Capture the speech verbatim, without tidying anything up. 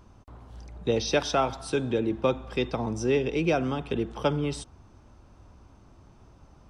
Les chercheurs turcs de l'époque prétendirent également que les premiers